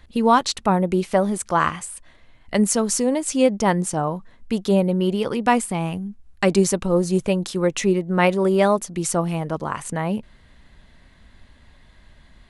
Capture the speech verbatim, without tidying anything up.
He watched Barnaby fill his glass, and so soon as he had done so, began immediately by saying, "I do suppose you think you were treated mightily ill to be so handled last night?"